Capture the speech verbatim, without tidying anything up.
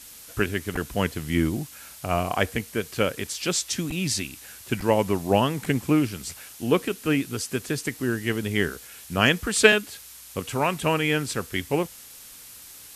particular point of view. Uh, I think that uh, it's just too easy to draw the wrong conclusions. Look at the, the statistic we were given here. nine percent of Torontonians are people of